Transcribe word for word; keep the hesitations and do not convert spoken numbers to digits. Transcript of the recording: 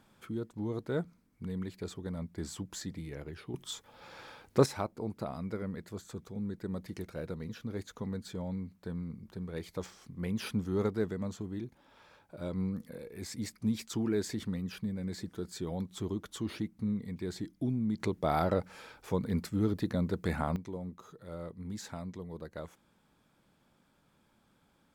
eingeführt wurde, nämlich der sogenannte subsidiäre Schutz. Das hat unter anderem etwas zu tun mit dem Artikel drei der Menschenrechtskonvention, dem, dem Recht auf Menschenwürde, wenn man so will. Ähm, es ist nicht zulässig, Menschen in eine Situation zurückzuschicken, in der sie unmittelbar von entwürdigender Behandlung, äh, Misshandlung oder gar